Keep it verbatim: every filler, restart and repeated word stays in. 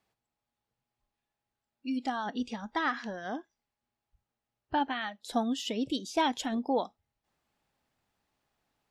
遇到一条大河，爸爸从水底下穿过。